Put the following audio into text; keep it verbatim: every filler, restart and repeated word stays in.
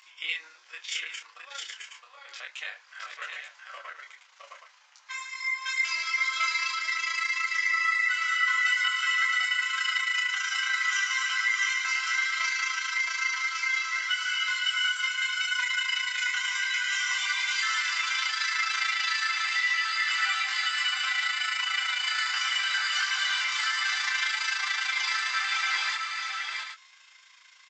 in the description below. Take care. Have a great weekend. Bye-bye.